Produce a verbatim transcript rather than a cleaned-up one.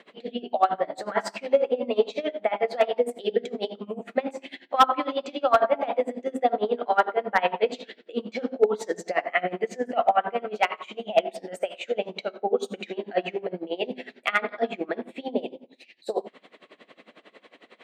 copulatory organ. So muscular in nature, that is why it is able to make movements. Copulatory organ, that is, it is the main organ by which the intercourse is done. I mean, this is the organ which actually helps in the sexual intercourse between a human male and a human female. So